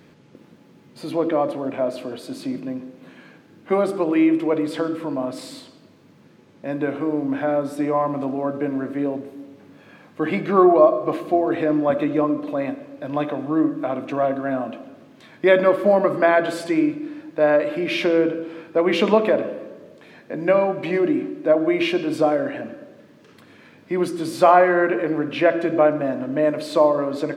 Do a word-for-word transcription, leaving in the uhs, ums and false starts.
This is what God's word has for us this evening. Who has believed what he's heard from us, and to whom has the arm of the Lord been revealed? For he grew up before him like a young plant, and like a root out of dry ground. He had no form of majesty that he should that we should look at him, and no beauty that we should desire him. He was desired and rejected by men, a man of sorrows and